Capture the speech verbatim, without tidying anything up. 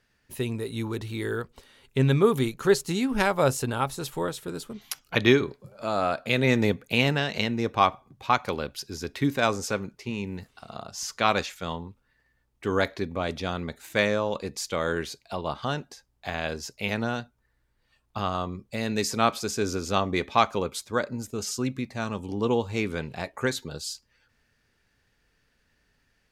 thing that you would hear in the movie. Chris, do you have a synopsis for us for this one? I do. Uh, Anna and the Anna and the Apocalypse is a two thousand seventeen uh, Scottish film directed by John McPhail. It stars Ella Hunt as Anna. Um, and the synopsis is a zombie apocalypse threatens the sleepy town of Little Haven at Christmas.